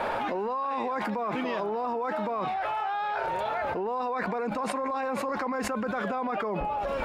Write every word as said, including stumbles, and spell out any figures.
الله أكبر الله أكبر الله أكبر انتصروا، الله ينصركم ويثبت أقدامكم.